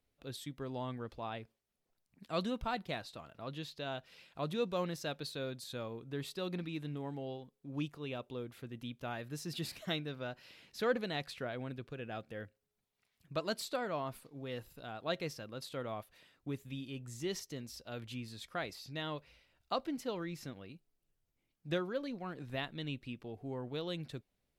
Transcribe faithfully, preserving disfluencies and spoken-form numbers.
a super long reply, I'll do a podcast on it. I'll just, uh, I'll do a bonus episode, so there's still going to be the normal weekly upload for the deep dive. This is just kind of a, sort of an extra. I wanted to put it out there. But let's start off with, uh, like I said, let's start off with the existence of Jesus Christ. Now, up until recently, there really weren't that many people who are willing to